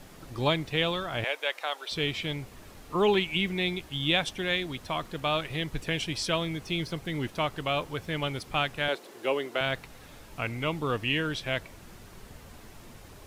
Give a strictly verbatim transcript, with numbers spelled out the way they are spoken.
Glenn Taylor, I had that conversation early evening yesterday. We talked about him potentially selling the team, something we've talked about with him on this podcast going back a number of years. Heck,